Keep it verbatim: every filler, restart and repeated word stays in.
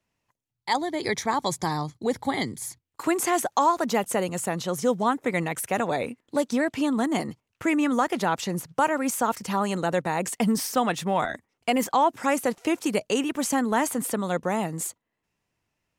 Elevate your travel style with Quince. Quince has all the jet-setting essentials you'll want for your next getaway, like European linen, premium luggage options, buttery soft Italian leather bags, and so much more. And is all priced at fifty to eighty percent less than similar brands.